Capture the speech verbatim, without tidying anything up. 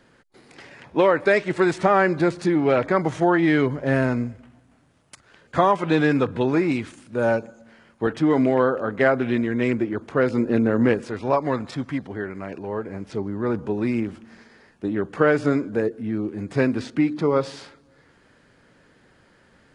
Lord, thank you for this time just to uh, come before you and confident in the belief that where two or more are gathered in your name, that you're present in their midst. There's a lot more than two people here tonight, Lord, and so we really believe that you're present, that you intend to speak to us,